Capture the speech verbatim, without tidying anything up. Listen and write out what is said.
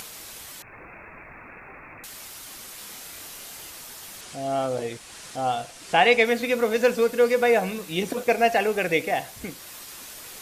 हाँ भाई। हाँ, सारे केमिस्ट्री के प्रोफेसर सोच रहे हो कि भाई हम ये सब करना चालू कर दे क्या?